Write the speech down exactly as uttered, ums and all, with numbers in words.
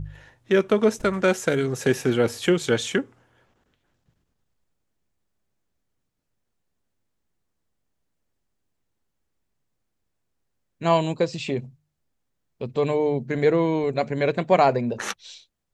E eu tô gostando da série, não sei se você já assistiu, você já assistiu? Não, nunca assisti. Eu tô no primeiro, na primeira temporada ainda.